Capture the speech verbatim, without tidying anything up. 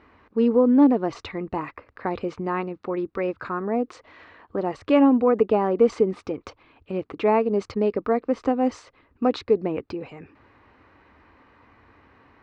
"We will none of us turn back," cried his nine and forty brave comrades. "Let us get on board the galley this instant, and if the dragon is to make a breakfast of us, much good may it do him."